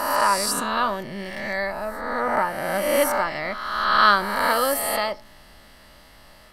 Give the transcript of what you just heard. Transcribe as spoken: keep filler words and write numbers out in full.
daughter's owner of her brother, his brother, um, Carlos said